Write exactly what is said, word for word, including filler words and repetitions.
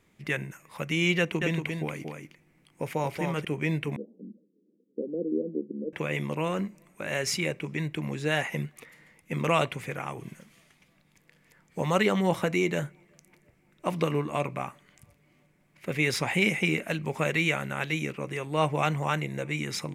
الجنة خديجة بنت خويلد وفاطمة بنت محمد ومريم بنت عمران وآسية بنت مزاحم امرأة فرعون. ومريم وخديجة أفضل الأربع. ففي صحيح البخاري عن علي رضي الله عنه عن النبي صلى